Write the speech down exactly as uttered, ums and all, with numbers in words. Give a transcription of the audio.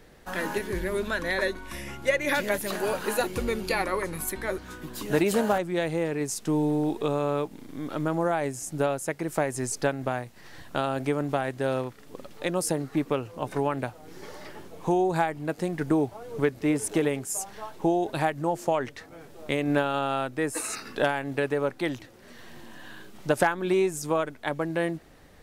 The reason why we are here is to uh, memorize the sacrifices done by, uh, given by the innocent people of Rwanda, who had nothing to do with these killings, who had no fault in uh, this, and they were killed. The families were abandoned